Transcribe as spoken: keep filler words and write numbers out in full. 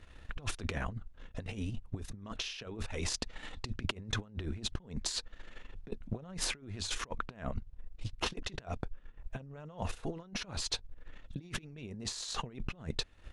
doffed the gown, and he, with much show of haste, did begin to undo his points. But when I threw his frock down, he clipped it up and ran off all untrussed, leaving me in this sorry plight.